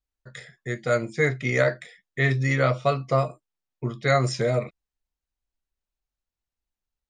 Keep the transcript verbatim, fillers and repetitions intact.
eta antzerkiak ez dira falta urtean zehar.